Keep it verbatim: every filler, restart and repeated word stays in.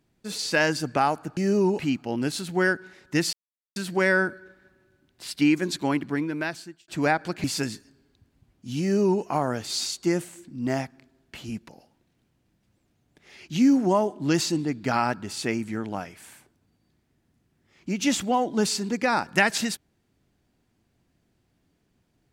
says about the few people, and this is where this is where Stephen's going to bring the message to application. He says, you are a stiff-necked people. You won't listen to God to save your life. You just won't listen to God. That's his